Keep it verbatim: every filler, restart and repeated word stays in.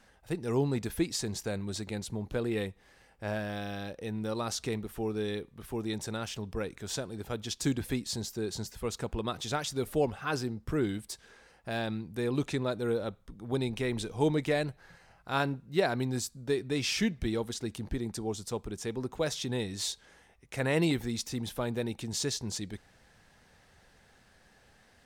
I think their only defeat since then was against Montpellier uh, in the last game before the before the international break. Because certainly they've had just two defeats since the since the first couple of matches. Actually, their form has improved. Um, they're looking like they're uh, winning games at home again. And yeah, I mean, they they should be obviously competing towards the top of the table. The question is, can any of these teams find any consistency?